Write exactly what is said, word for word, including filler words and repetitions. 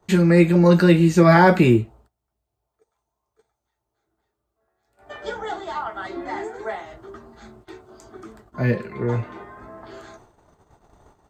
to make him look like he's so happy. You really are my best friend. I. Uh,